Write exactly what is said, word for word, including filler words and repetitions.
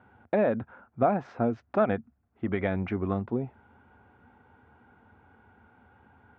"Ed, Vass has done it," he began jubilantly.